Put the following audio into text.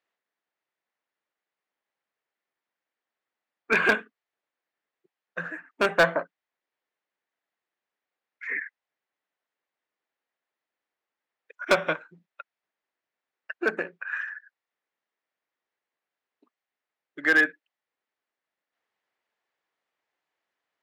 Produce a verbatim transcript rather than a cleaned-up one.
جريت.